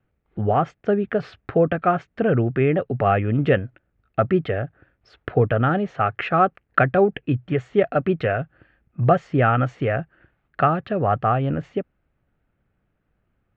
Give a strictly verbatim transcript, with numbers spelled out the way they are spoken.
वास्तविकस्फोटकास्त्ररूपेण उपायुञ्जन्, अपि च स्फोटनानि साक्षात् कटौट् इत्यस्य अपि च बस्यानस्य काचवातायनस्य